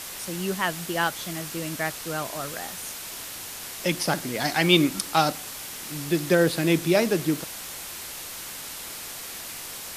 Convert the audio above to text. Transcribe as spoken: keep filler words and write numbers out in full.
So you have the option of doing GraphQL or REST. Exactly. I, I mean, uh, th there's an A P I that you can